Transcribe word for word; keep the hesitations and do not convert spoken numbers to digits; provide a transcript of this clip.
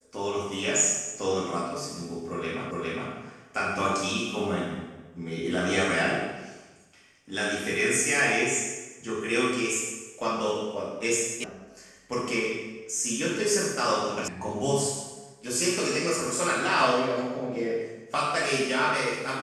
todos los días, todo el rato, sin ningún problema, problema, tanto aquí como en, en la vida real. La diferencia es, yo creo que es cuando, cuando es, porque si yo estoy sentado con vos, yo siento que tengo a esa persona al lado, digamos, como que falta que ya me está